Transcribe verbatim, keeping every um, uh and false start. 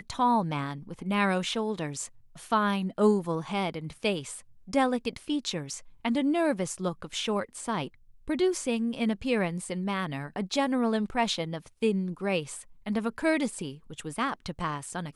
A tall man with narrow shoulders, a fine oval head and face, delicate features, and a nervous look of short sight, producing in appearance and manner a general impression of thin grace and of a courtesy which was apt to pass unexpected.